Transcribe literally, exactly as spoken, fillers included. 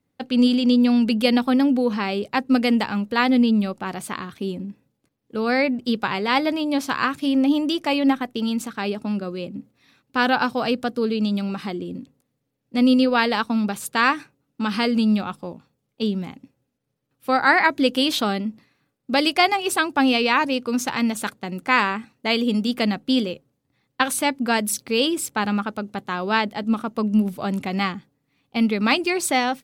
Pinili ninyong bigyan ako ng buhay at maganda ang plano ninyo para sa akin. Lord, ipaalala ninyo sa akin na hindi kayo nakatingin sa kaya kong gawin, para ako ay patuloy ninyong mahalin. Naniniwala akong basta, mahal ninyo ako. Amen. For our application, balikan ang isang pangyayari kung saan nasaktan ka dahil hindi ka napili. Accept God's grace para makapagpatawad at makapag-move on ka na. And remind yourself